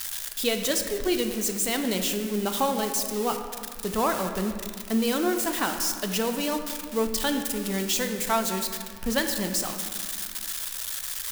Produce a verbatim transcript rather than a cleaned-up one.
He had just completed his examination when the hall lights blew up, the door opened, and the owner of the house, a jovial, rotund figure in shirt and trousers, presented himself.